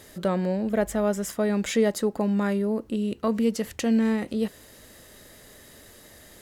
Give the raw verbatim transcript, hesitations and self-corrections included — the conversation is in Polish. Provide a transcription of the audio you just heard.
do domu. Wracała ze swoją przyjaciółką Maju i obie dziewczyny